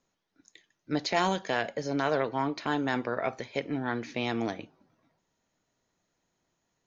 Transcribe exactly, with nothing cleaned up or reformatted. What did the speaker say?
Metallica is another long-time member of the Hit and Run family.